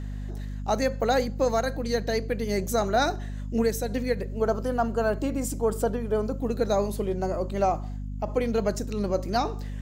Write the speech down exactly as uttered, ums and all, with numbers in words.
அதே போல் இப்போ வரக்கூடிய டைப்ரைட்டிங் எக்ஸாமில் உங்களுடைய சர்டிஃபிகேட் உங்களோட பற்றி நமக்கு டிடிசி கோட் சர்டிஃபிகேட் வந்து கொடுக்குறதாகவும் சொல்லியிருந்தாங்க. ஓகேங்களா? அப்படின்ற பட்சத்தில் வந்து பார்த்திங்கன்னா